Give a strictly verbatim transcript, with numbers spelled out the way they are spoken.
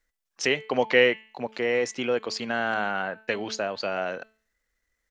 Sí, como que, como qué estilo de cocina te gusta, o sea,